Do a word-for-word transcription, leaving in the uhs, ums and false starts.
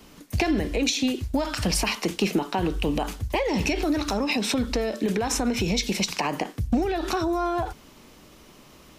كمل امشي وقف لصحتك كيف ما قالوا الطباء. انا هكاك ونلقى روحي وصلت لبلاصه ما فيهاش كيفاش تتعدى. مول القهوه